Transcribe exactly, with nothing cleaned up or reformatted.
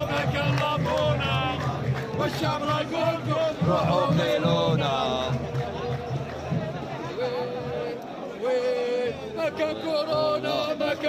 كلمونا والشعب يقولكم روحوا خلونا وين وين مكان كورونا مكان